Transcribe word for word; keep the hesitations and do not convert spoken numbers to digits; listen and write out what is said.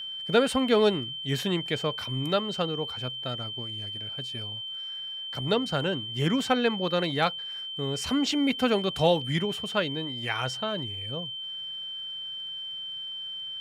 그 다음에 성경은 예수님께서 감람산으로 가셨다라고 이야기를 하지요. 감람산은 예루살렘보다는 약 삼십 미터 정도 더 위로 솟아있는 야산이에요.